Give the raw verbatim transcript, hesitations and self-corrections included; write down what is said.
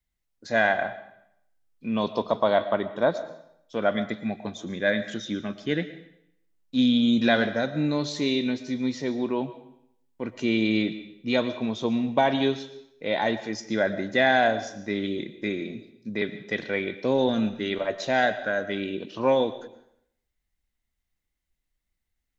O sea, no toca pagar para entrar, solamente como consumir adentro si uno quiere. Y la verdad no sé, no estoy muy seguro porque, digamos, como son varios, eh, hay festival de jazz, de, de, de, de reggaetón, de bachata, de rock.